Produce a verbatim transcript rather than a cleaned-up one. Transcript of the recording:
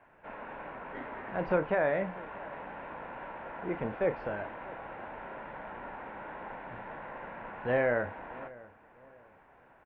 That's okay. You can fix that. There.